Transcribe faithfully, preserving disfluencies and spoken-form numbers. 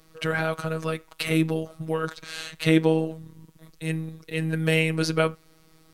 how kind of like cable worked. Cable in in the main was about